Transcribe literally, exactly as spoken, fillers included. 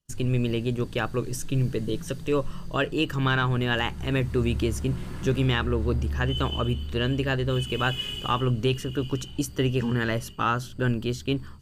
Skin में मिलेगी, जो कि आप लोग स्क्रीन पे देख सकते हो। और एक हमारा होने वाला है एम एट टू वी की स्किन, जो कि मैं आप लोगों को दिखा देता हूँ, अभी तुरंत दिखा देता हूँ इसके बाद। तो आप लोग देख सकते हो कुछ इस तरीके का होने वाला है स्पार्क्स गन की स्किन।